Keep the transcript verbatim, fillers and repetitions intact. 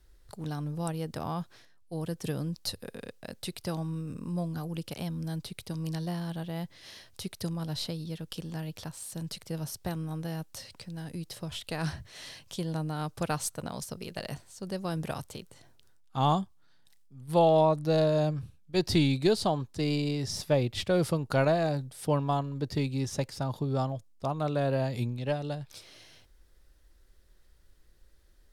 skolan varje dag, året runt. Tyckte om många olika ämnen, tyckte om mina lärare, tyckte om alla tjejer och killar i klassen, tyckte det var spännande att kunna utforska killarna på rasterna och så vidare. Så det var en bra tid. Ja. Vad betyg och sånt i Schweiz då? Hur funkar det? Får man betyg i sexan, sjuan, åttan eller är det yngre eller?